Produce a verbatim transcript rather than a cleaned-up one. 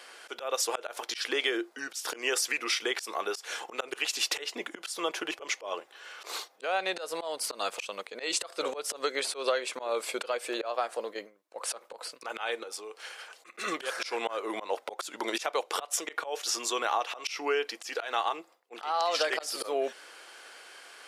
da, dass du halt einfach die Schläge übst, trainierst, wie du schlägst und alles. Und dann richtig Technik übst du natürlich beim Sparring. Ja, nee, da sind wir uns dann einfach schon okay. Nee, ich dachte, du wolltest dann wirklich so, sage ich mal, für drei, vier Jahre einfach nur gegen Boxsack boxen. Nein, nein, also wir hatten schon mal irgendwann auch Boxübungen. Ich habe ja auch Pratzen gekauft, das sind so eine Art Handschuhe, die zieht einer an und gegen ah, die und dann kannst du so